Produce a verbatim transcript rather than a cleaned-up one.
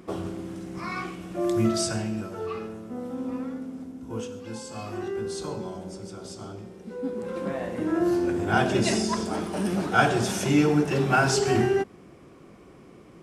We just sang a portion of this song. It's been so long since I sung it. And I just, I just feel within my spirit